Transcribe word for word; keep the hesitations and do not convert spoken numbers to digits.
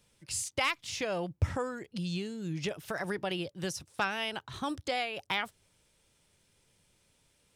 Stacked show per usual for everybody this fine hump day after.